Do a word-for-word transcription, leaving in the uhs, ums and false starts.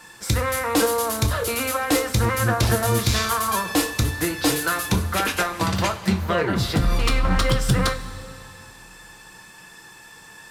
E vai descendo até o chão. Deite na boca, dá uma volta e vai no chão. E vai descendo.